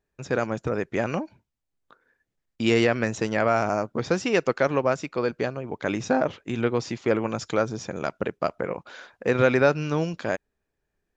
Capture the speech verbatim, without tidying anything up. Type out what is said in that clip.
era maestra de piano y ella me enseñaba, pues así, a tocar lo básico del piano y vocalizar. Y luego sí fui a algunas clases en la prepa, pero en realidad nunca